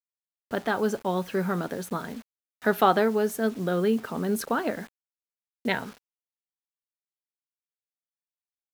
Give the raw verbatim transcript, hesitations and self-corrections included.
But that was all through her mother's line. Her father was a lowly common squire. Now,